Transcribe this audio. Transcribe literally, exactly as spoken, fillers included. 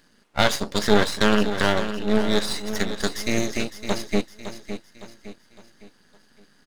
Also possible central nervous system toxicity must be